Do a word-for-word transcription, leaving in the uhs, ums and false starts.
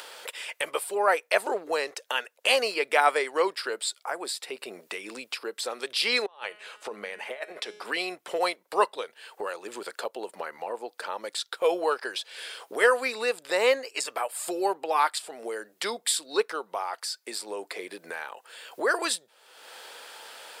And before I ever went on any Agave road trips, I was taking daily trips on the G-Line from Manhattan to Greenpoint, Brooklyn, where I live with a couple of my Marvel Comics co-workers. Where we lived then is about four blocks from where Duke's Liquor Box is located now. Where was